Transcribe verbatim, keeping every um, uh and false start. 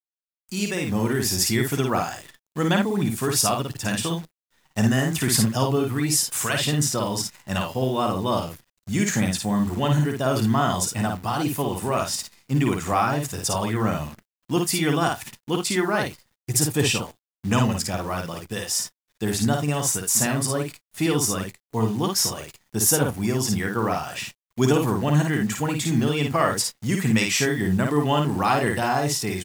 eBay Motors is here for the ride. Remember when you first saw the potential? And then through some elbow grease, fresh installs, and a whole lot of love, you transformed one hundred thousand miles and a body full of rust into a drive that's all your own. Look to your left. Look to your right. It's official. No one's got a ride like this. There's nothing else that sounds like, feels like, or looks like the set of wheels in your garage. With over one hundred twenty-two million parts, you can make sure your number one ride or die stays